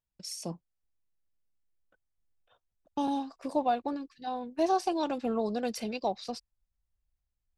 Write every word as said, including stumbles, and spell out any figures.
됐어. 아, 그거 말고는 그냥 회사 생활은 별로 오늘은 재미가 없었어.